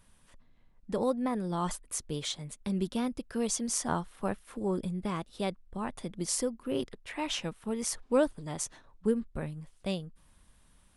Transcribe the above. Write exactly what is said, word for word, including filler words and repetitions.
The old man lost his patience and began to curse himself for a fool in that he had parted with so great a treasure for this worthless, whimpering thing.